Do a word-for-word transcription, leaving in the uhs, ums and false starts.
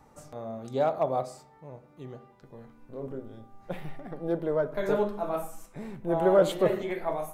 Я о вас. О, имя такое. Добрый день. Мне плевать. Как зовут о вас? Мне плевать, что... Игорь о вас.